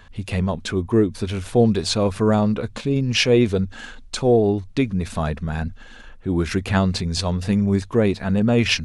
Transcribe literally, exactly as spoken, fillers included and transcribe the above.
He came up to a group that had formed itself around a clean-shaven, tall, dignified man, who was recounting something with great animation.